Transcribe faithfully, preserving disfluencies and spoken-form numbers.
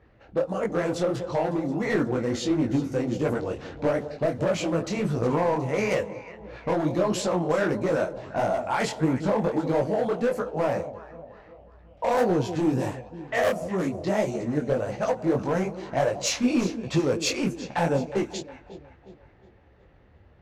But my grandsons call me weird when they see me do things differently, like, like brushing my teeth with the wrong hand. Or we go somewhere to get a uh, ice cream cone, but we go home a different way. Always do that every day, and you're going to help your brain and achieve to achieve at an ex-